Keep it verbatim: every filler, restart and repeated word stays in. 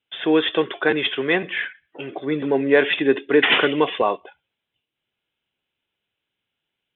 Pessoas estão tocando instrumentos, incluindo uma mulher vestida de preto tocando uma flauta.